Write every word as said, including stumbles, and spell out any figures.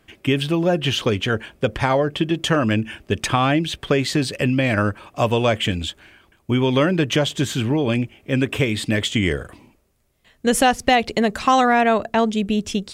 gives the legislature the power to determine the times, places, and manner of elections. We will learn the justice's ruling in the case next year. The suspect in the Colorado L G B T Q